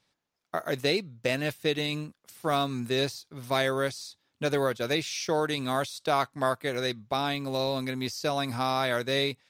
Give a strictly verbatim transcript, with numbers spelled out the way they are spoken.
are, are they benefiting from this virus? In other words, are they shorting our stock market? Are they buying low and going to be selling high? Are they